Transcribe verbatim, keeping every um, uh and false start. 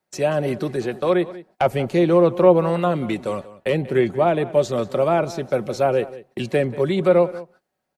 anziani di tutti i settori affinché loro trovino un ambito entro il quale possano trovarsi per passare il tempo libero